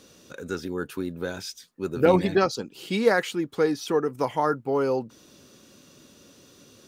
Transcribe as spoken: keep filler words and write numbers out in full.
Does he wear tweed vest with a No, V-neck? He doesn't. He actually plays sort of the hard-boiled